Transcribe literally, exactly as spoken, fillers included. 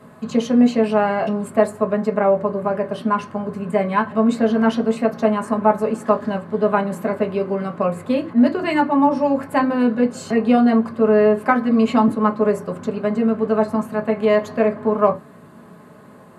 I cieszymy się, że ministerstwo będzie brało pod uwagę też nasz punkt widzenia, bo myślę, że nasze doświadczenia są bardzo istotne w budowaniu strategii ogólnopolskiej. My tutaj na Pomorzu chcemy być regionem, który w każdym miesiącu ma turystów, czyli będziemy budować tą strategię czterech pół roku.